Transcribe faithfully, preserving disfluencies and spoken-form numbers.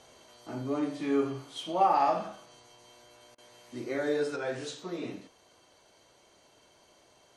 I'm going to swab the areas that I just cleaned.